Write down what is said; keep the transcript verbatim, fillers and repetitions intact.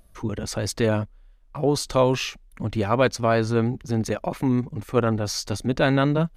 pur. Das heißt, der Austausch und die Arbeitsweise sind sehr offen und fördern das, das Miteinander.